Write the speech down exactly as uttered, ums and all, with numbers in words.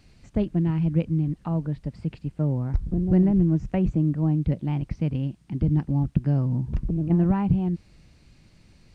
statement I had written in August of sixty-four, when, when Lennon was facing going to Atlantic City and did not want to go. In the right hand